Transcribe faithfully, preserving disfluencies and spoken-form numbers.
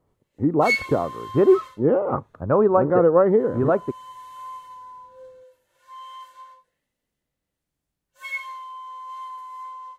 He liked Calgary. Did he? Yeah. I know he liked it. I got it right here. He liked the...